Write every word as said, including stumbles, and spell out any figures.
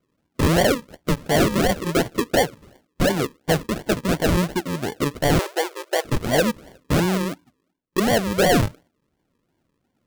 Vielleicht gefallen lassen das ist das. Damit, das ist das Metanische Übel. Und zwar muss man sich das bleiben, immer wieder